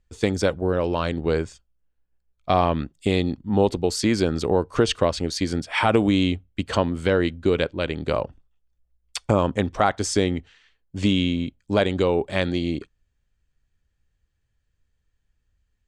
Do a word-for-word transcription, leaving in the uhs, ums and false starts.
things that we're aligned with um, in multiple seasons or crisscrossing of seasons, how do we become very good at letting go um, and practicing the letting go and the